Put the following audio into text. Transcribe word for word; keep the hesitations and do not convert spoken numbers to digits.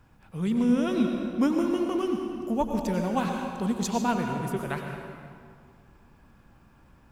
เฮ้ยมึงมึงมึงมึงมึงมึงกูว่ากูเจอแล้วว่ะตัวที่กูชอบมากเลยเดี๋ยวไปซื้อกันนะ